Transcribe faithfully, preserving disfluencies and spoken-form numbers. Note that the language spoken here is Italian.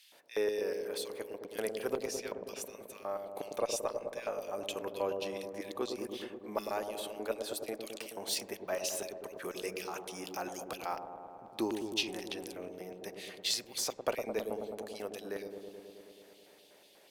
E so che è un'opinione credo che sia abbastanza contrastante a- al giorno d'oggi dire così, ma io sono un grande sostenitore che non si debba essere proprio legati all'opera d'origine generalmente, ci si possa prendere un pochino delle